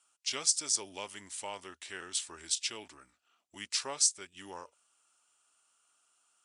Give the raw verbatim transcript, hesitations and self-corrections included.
Just as a loving father cares for his children, we trust that you are